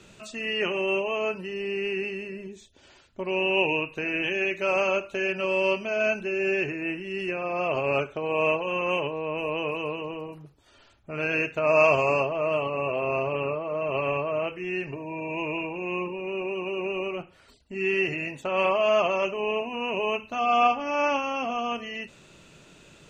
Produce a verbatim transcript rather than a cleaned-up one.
Protegate nomen Dei Jacob, letabimur in salutari